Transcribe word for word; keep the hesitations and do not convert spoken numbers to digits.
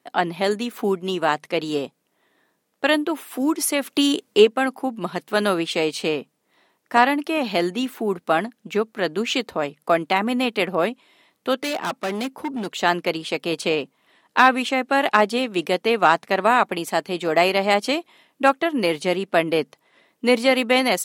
Unhealthy ફૂડની વાત કરીએ, પરંતુ ફૂડ સેફ્ટી એ પણ ખૂબ મહત્વનો વિષય છે, કારણ કે હેલ્ધી ફૂડ પણ જો પ્રદૂષિત હોય, કોન્ટેમિનેટેડ હોય, તો તે આપણને ખૂબ નુકસાન કરી શકે છે. આ વિષય પર આજે વિગતે વાત કરવા આપણી સાથે જોડાઈ રહ્યા છે ડોક્ટર નિર્જરી પંડિત. નિર્જરીબેન એસ